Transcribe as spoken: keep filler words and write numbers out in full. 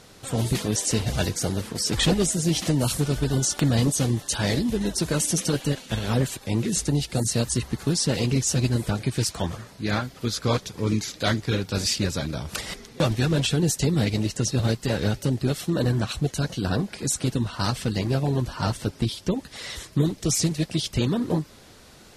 Von begrüßt Sie Alexander Fussig. Schön, dass Sie sich den Nachmittag mit uns gemeinsam teilen. Bei mir zu Gast ist heute Ralf Engels, den ich ganz herzlich begrüße. Herr Engels, sage Ihnen danke fürs Kommen. Ja, grüß Gott und danke, dass ich hier sein darf. Ja, wir haben ein schönes Thema eigentlich, das wir heute erörtern dürfen, einen Nachmittag lang. Es geht um Haarverlängerung und Haarverdichtung. Nun, das sind wirklich Themen und